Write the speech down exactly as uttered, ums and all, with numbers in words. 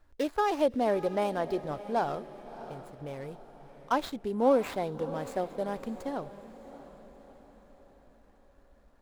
"If I had married a man I did not love," answered Mary, "I should be more ashamed of myself than I can tell."